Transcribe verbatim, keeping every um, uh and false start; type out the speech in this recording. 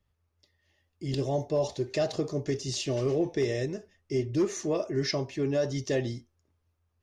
Il remporte quatre compétitions européennes et deux fois le championnat d'Italie.